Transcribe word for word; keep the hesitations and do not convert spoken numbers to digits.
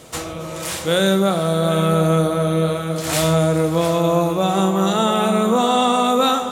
ببر اربابم اربابم